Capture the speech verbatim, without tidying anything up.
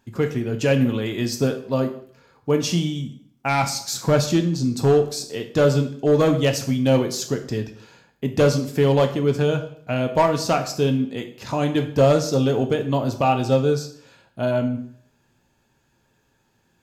quickly though, genuinely, is that like when she asks questions and talks, it doesn't, although yes, we know it's scripted, it doesn't feel like it with her. Uh, Byron Saxton, it kind of does a little bit, not as bad as others. Um,